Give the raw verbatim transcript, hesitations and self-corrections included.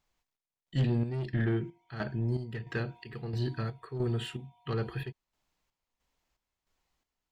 Il naît le à Niigata et grandit à Kōnosu dans la préfecture.